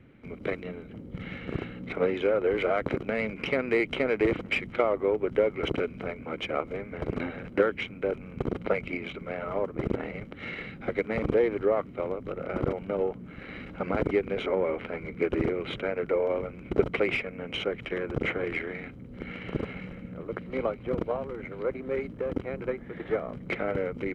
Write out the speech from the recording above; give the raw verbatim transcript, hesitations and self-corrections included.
opinion. Some of these others, I could name Kennedy, Kennedy from Chicago, but Douglas doesn't think much of him, and uh, Dirksen doesn't think he's the man ought to be named. I could name David Rockefeller, but I don't know. I might get in this oil thing a good deal, Standard Oil and depletion and Secretary of the Treasury. It looks to me like Joe Fowler is a ready-made uh, candidate for the job. Kind of be